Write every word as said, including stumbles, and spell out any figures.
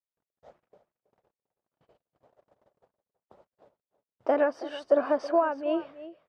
Teraz już trochę słabiej.